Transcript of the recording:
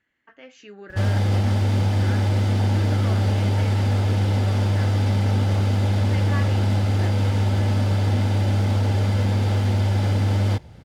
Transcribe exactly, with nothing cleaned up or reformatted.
și urări.